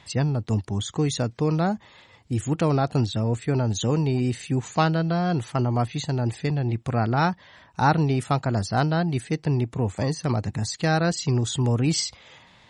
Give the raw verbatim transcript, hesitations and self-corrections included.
Zianina Don Bosco isan-taona ivotra ao anatin'izao fionan'izao ny fiofanana, ny fanamafisana ny fiainan'ny Prala ary ny fankalazana ny fetin'ny provinsa Madagasikara sy Nosy Maurice.